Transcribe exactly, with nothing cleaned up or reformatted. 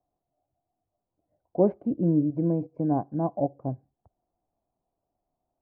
кошки и невидимая стена на окко.